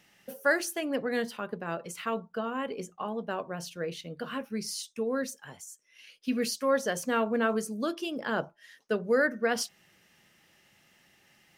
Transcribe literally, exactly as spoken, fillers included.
The first thing that we're going to talk about is how God is all about restoration. God restores us. He restores us. Now, when I was looking up the word restoration,